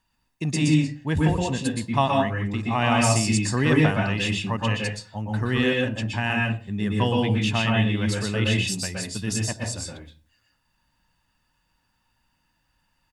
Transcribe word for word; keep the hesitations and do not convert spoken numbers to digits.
Indeed, we're fortunate to be partnering with the I R C's Korea Foundation project on Korea and Japan in the evolving China U S relations space for this episode.